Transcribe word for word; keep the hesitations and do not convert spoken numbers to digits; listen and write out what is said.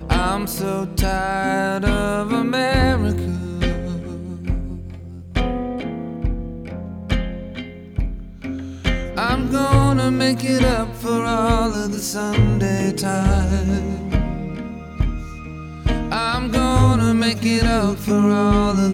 I'm so tired of America. I'm gonna make it up for all of the Sunday times. I'm gonna make it up for all of